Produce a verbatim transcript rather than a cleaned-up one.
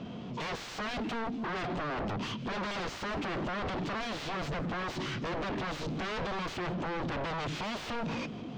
Aceito o acordo. Quando eu aceito o acordo, três dias depois, é depositado na sua conta benefício